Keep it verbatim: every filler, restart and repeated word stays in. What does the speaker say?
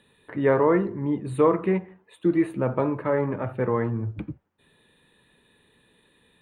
jaroj mi zorge studis la bankajn aferojn.